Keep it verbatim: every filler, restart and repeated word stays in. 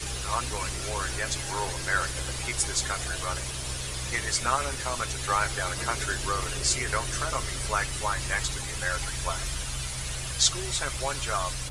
an ongoing war against rural America that keeps this country running. It is not uncommon to drive down a country road and see a "Don't Tread on Me" flag flying next to the American flag. Schools have one job: